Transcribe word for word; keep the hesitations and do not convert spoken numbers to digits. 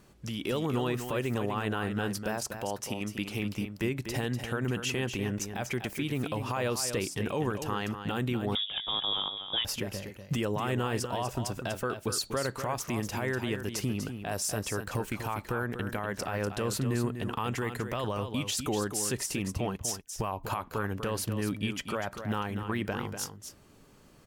The Illinois Fighting Illini men's basketball team became the Big Ten tournament champions after defeating Ohio State in overtime ninety-one yesterday. The Illini's offensive effort was spread across the entirety of the team, as center Kofi Cockburn and guards Ayo Dosunmu and Andre Curbelo each scored sixteen points, while Cockburn and Dosunmu each grabbed nine rebounds.